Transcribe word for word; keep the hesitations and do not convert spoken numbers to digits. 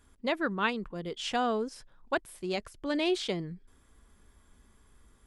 Never mind what it shows. What's the explanation?